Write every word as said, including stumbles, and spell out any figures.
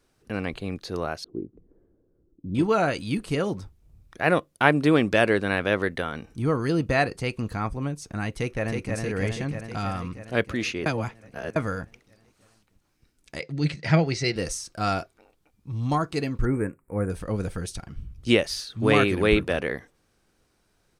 and then I came to last week. You uh, you killed. I don't. I'm doing better than I've ever done. You are really bad at taking compliments, and I take that into consideration. Um, I appreciate it. However, we could, how about we say this? Uh, market improvement or the over the first time. Yes, way way better.